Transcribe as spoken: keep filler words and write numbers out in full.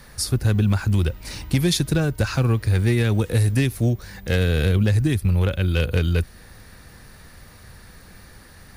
وصفتها بالمحدودة. كيفاش ترى التحرك هذايا وأهدافه آه والأهداف من وراء ال